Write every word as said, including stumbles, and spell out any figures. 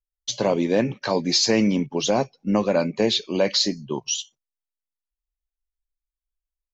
mostra evident que el disseny imposat no garanteix l'èxit d'ús.